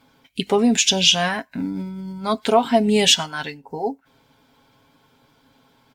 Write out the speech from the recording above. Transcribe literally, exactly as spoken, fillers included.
i powiem szczerze, no trochę miesza na rynku.